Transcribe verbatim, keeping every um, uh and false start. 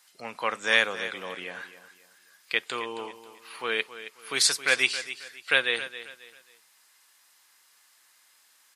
un cordero de gloria, que tú fue, fuiste predig, prede,